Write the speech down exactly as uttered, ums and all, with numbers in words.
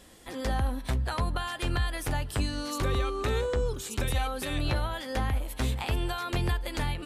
Love, nobody matters like you. Stay up there, stay She tells up there. him your life ain't gonna be nothing like